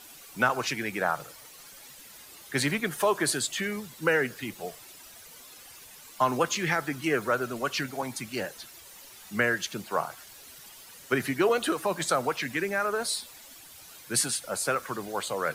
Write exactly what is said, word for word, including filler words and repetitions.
not what you're going to get out of it. Because if you can focus as two married people on what you have to give rather than what you're going to get, marriage can thrive. But if you go into it focused on what you're getting out of this, this is a setup for divorce already.